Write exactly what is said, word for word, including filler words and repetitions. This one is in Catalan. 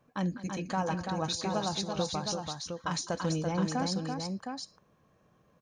en criticar l'actuació de les tropes estatunidenques